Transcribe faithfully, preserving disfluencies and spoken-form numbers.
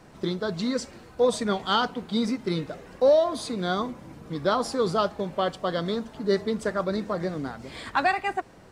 trinta dias, ou se não, ato quinze e trinta. Ou se não, me dá o seu usado como parte de pagamento, que de repente você acaba nem pagando nada. Agora que essa